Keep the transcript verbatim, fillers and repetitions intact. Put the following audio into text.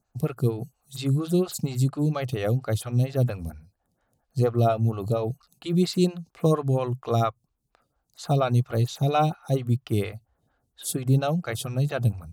फोरखौ जिगुजौ स्निजिगु मायथाइयाव गायसननाय जादोंमोन, जेब्ला मुलुगाव गिबिसिन फ्ल'रबल क्लाब, सालानिफ्राय साला आईबीके, स्वीडोनआव गायसननाय जादोंमोन।